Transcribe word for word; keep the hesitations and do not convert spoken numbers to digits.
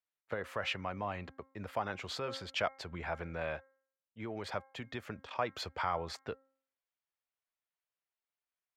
very fresh in my mind. But in the financial services chapter we have in there, you always have two different types of powers that